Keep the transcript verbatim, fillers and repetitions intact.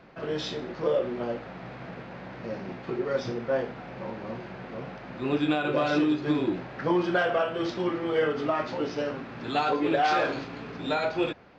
Put that shit in the club tonight and put the rest in the bank. I don't know. Goons United about a new school. Goons United about a new school, the new era, July twenty-seventh. July twenty-seventh. July twenty-seventh.